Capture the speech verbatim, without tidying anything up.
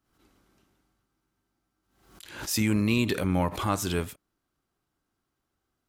So you need a more positive